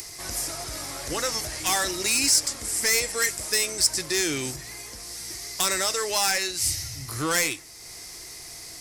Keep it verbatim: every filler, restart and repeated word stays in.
One of our least favorite things to do on an otherwise great